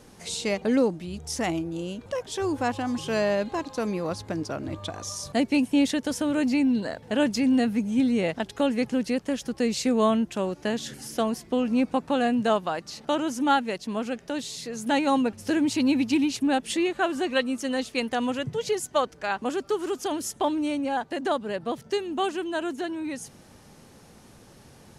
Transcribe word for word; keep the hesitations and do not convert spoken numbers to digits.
się lubi, ceni. Także uważam, że bardzo miło spędzony czas. Najpiękniejsze to są rodzinne, rodzinne wigilie, aczkolwiek ludzie też tutaj się łączą, też chcą wspólnie pokolędować, porozmawiać. Może ktoś znajomy, z którym się nie widzieliśmy, a przyjechał z zagranicy na święta, może tu się spotka, może tu wrócą wspomnienia te dobre, bo w tym Bożym Narodzeniu jest